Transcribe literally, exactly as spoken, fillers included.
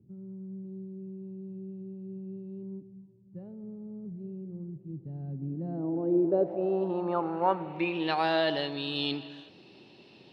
تنزيل الكتاب لا ريب فيه من رب العالمين.